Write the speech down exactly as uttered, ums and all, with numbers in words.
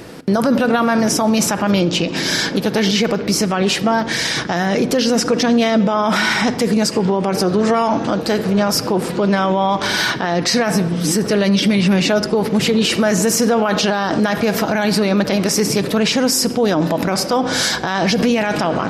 Nowym programem są miejsca pamięci i to też dzisiaj podpisywaliśmy i też zaskoczenie, bo tych wniosków było bardzo dużo. Tych wniosków wpłynęło trzy razy tyle niż mieliśmy środków. Musieliśmy zdecydować, że najpierw realizujemy te inwestycje, które się rozsypują po prostu, żeby je ratować.